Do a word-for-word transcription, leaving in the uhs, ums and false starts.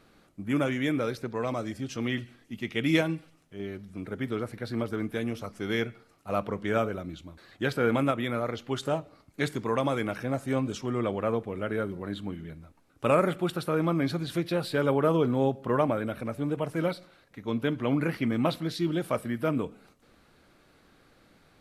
de una vivienda de este programa dieciocho mil y que querían, eh, repito, desde hace casi más de veinte años, acceder a la propiedad de la misma. Y a esta demanda viene a dar respuesta este programa de enajenación de suelo elaborado por el área de urbanismo y vivienda. Para dar respuesta a esta demanda insatisfecha se ha elaborado el nuevo programa de enajenación de parcelas que contempla un régimen más flexible, facilitando